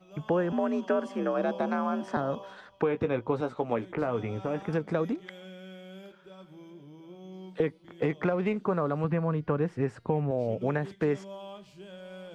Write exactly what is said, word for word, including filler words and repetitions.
tipo de monitor, si no era tan avanzado, puede tener cosas como el clouding. ¿Sabes qué es el clouding? El, el clouding, cuando hablamos de monitores, es como una especie